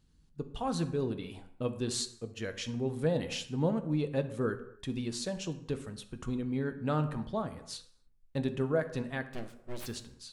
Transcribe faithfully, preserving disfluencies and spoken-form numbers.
The plausibility of this objection will vanish the moment we advert to the essential difference between a mere non-compliance and a direct and active resistance.